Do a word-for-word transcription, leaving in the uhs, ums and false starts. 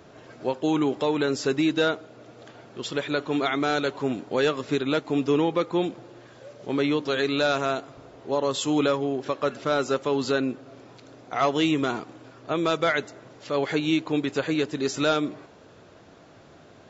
وقولوا قولا سديدا يصلح لكم أعمالكم ويغفر لكم ذنوبكم ومن يطع الله ورسوله فقد فاز فوزا عظيما. أما بعد، فأحييكم بتحية الإسلام